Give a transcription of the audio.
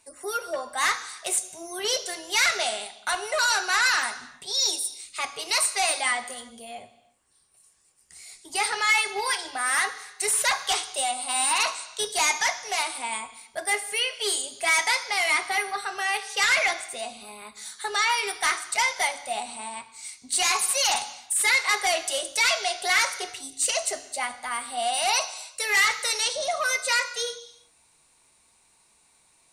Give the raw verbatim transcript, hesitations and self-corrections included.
ज़हूर होगा इस पूरी दुनिया में अमन और अमान, पीस, हैप्पीनेस फैला देंगे। यह हमारे वो इमाम जो सब कहते हैं कि ग़ैबत में है, मगर फिर भी ग़ैबत में रहकर वो हमारा ख्याल रखते हैं, हमारा लुक आफ्टर करते हैं। जैसे सन अगर डे टाइम में क्लास के पीछे छुप जाता है तो रात तो नहीं हो जाती।